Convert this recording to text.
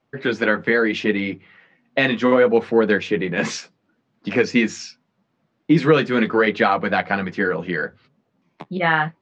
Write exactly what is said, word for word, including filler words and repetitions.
characters that are very shitty and enjoyable for their shittiness, because he's he's really doing a great job with that kind of material here. Yeah,